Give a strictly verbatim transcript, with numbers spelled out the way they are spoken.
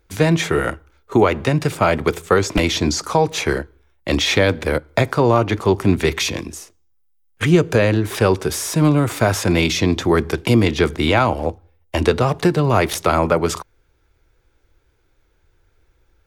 venturer who identified with First Nations culture and shared their ecological convictions. Riopelle felt a similar fascination toward the image of the owl and adopted a lifestyle that was